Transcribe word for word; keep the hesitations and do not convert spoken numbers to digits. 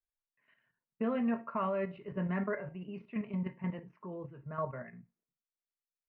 Billanook College is a member of the Eastern Independent Schools of Melbourne.